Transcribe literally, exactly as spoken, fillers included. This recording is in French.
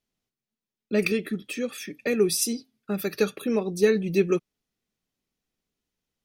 L'agriculture fut elle aussi un facteur primordial du développement.